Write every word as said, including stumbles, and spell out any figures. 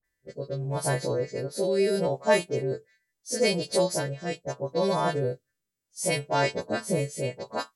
ってこともまさにそうですけど、そういうのを書いてる、すでに調査に入ったことのある先輩とか先生とか、